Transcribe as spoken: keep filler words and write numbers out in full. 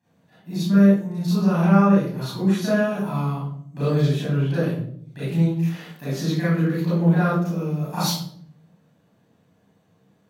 Jsme něco zahráli na zkoušce a bylo mi řečeno, že to je pěkný, tak si říkám, že bych to mohl dát uh, aspoň